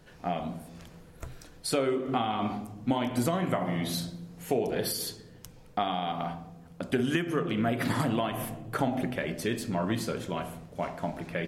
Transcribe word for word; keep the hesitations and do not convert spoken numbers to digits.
Um, so um, my design values for this uh, deliberately make my life complicated, my research life quite complicated.